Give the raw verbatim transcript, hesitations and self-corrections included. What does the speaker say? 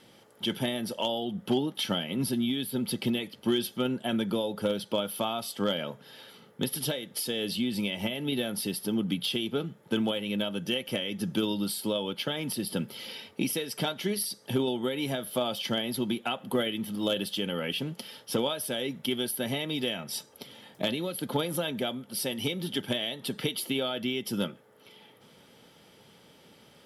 Japan's old bullet trains and use them to connect Brisbane and the Gold Coast by fast rail. Mister Tate says using a hand-me-down system would be cheaper than waiting another decade to build a slower train system. He says countries who already have fast trains will be upgrading to the latest generation. So I say, give us the hand-me-downs. And he wants the Queensland government to send him to Japan to pitch the idea to them.